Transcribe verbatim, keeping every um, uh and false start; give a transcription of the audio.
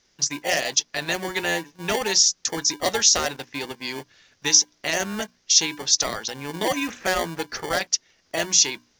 the edge, and then we're going to notice towards the other side of the field of view this M shape of stars. And you'll know you found the correct M shape